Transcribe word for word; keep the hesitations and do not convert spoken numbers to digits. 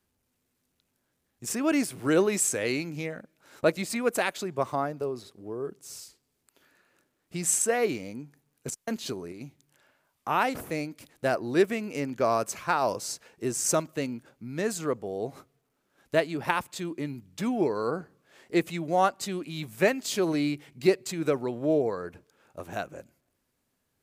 You see what he's really saying here? Like, do you see what's actually behind those words? He's saying, essentially, I think that living in God's house is something miserable that you have to endure if you want to eventually get to the reward of heaven.